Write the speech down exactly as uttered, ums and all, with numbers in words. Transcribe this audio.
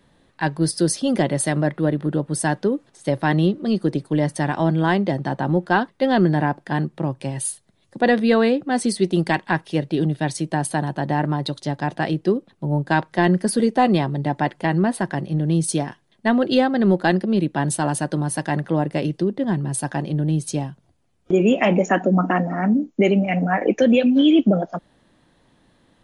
Agustus hingga Desember dua ribu dua puluh satu, Stefani mengikuti kuliah secara online dan tatap muka dengan menerapkan prokes. Kepada V O A, mahasiswi tingkat akhir di Universitas Sanata Dharma Yogyakarta itu mengungkapkan kesulitannya mendapatkan masakan Indonesia. Namun ia menemukan kemiripan salah satu masakan keluarga itu dengan masakan Indonesia. Jadi ada satu makanan dari Myanmar, itu dia mirip banget sama